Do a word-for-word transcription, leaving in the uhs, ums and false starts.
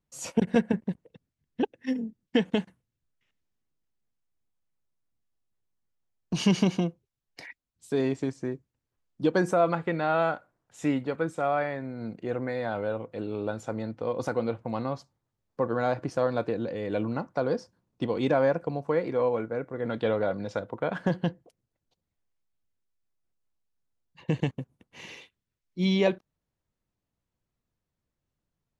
Sí, sí, sí. Yo pensaba más que nada, sí, yo pensaba en irme a ver el lanzamiento, o sea, cuando los humanos por primera vez pisaron la, tie- eh, la luna, tal vez. Tipo, ir a ver cómo fue y luego volver porque no quiero quedarme en esa época. Y al...